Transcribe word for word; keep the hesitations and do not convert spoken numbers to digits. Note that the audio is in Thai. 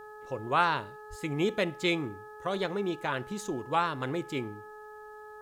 ผลว่าสิ่งนี้เป็นจริงเพราะยังไม่มีการพิสูจน์ว่ามันไม่จริง